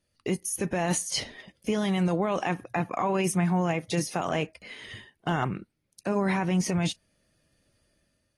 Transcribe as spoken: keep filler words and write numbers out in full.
it's the best feeling in the world. I've, I've always my whole life just felt like, um, oh, we're having so much